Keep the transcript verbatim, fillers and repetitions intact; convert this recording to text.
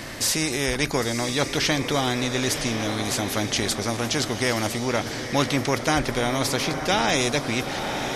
Si eh, ricorrono gli ottocento anni dell'estinguere di San Francesco, San Francesco che è una figura molto importante per la nostra città, e da qui